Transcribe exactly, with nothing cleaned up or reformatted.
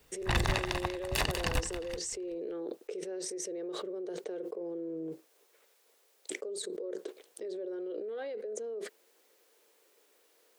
dinero para saber si no, quizás sí sería mejor contactar con, con support. Es verdad, no, no lo había pensado.